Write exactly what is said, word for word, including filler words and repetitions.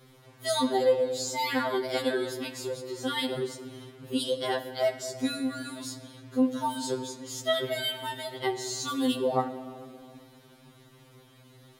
film editors, sound editors, mixers, designers, V F X gurus, composers, stuntmen and women, and so many more.